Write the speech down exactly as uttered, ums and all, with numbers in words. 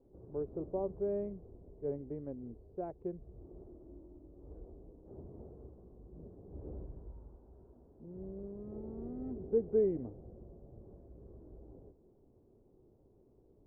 We're still pumping, getting beam in second. Mm, big beam.